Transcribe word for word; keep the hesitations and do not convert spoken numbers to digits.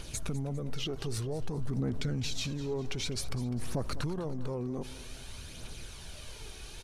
Jest ten moment, że to złoto w grubej części łączy się z tą fakturą dolną.